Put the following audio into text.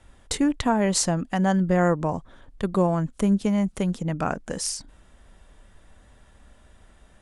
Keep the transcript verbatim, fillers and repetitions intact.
too tiresome and unbearable to go on thinking and thinking about this.